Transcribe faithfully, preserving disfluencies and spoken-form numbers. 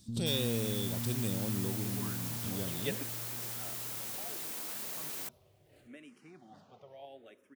가 됐네요. 오늘 녹음 분량이. Many cables, but they're all like three